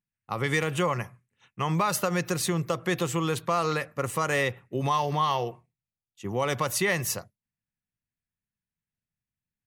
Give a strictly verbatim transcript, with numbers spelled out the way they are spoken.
Avevi ragione. Non basta mettersi un tappeto sulle spalle per fare umau mau. Ci vuole pazienza.